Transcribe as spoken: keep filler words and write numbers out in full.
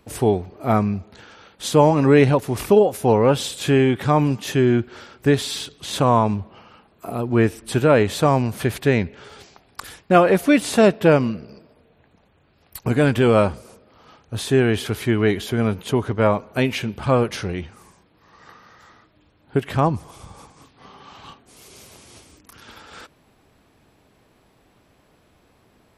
helpful um, song and really helpful thought for us to come to this psalm uh, with today, Psalm fifteen. Now, if we'd said um, we're going to do a, a series for a few weeks, we're going to talk about ancient poetry, who'd come?